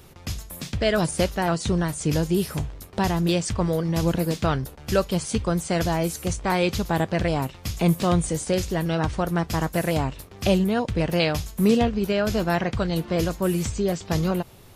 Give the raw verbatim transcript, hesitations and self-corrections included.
Pero acepta Ozuna así lo dijo: para mí es como un nuevo reggaetón, lo que sí conserva es que está hecho para perrear, entonces es la nueva forma para perrear, el neoperreo. Mira el video de Barre con el pelo policía española.